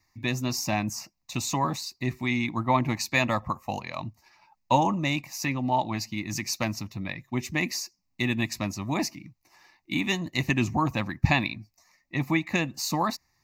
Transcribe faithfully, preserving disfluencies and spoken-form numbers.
business sense to source if we were going to expand our portfolio. Own make single malt whiskey is expensive to make, which makes it an expensive whiskey, even if it is worth every penny. If we could source